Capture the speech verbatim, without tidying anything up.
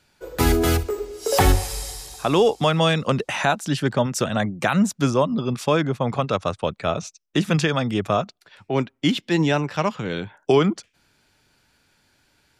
Hallo, moin moin und herzlich willkommen zu einer ganz besonderen Folge vom Konterpass-Podcast. Ich bin Tilman Gebhardt. Und ich bin Jan Karochel. Und